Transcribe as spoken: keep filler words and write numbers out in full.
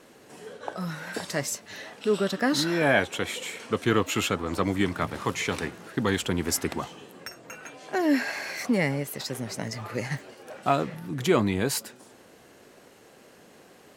O, cześć. Długo czekasz? Nie, cześć. Dopiero przyszedłem. Zamówiłem kawę. Chodź, siadaj. Chyba jeszcze nie wystygła. Ech, nie, jest jeszcze znośna, dziękuję. A gdzie on jest?